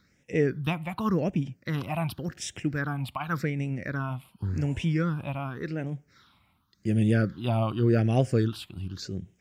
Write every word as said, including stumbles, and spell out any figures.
Hvad, hvad går du op i? Er der en sportsklub? Er der en spejderforening? Er der mm. nogle piger? Er der et eller andet? Jamen, jeg, jeg, jo, jeg er meget forelsket hele tiden.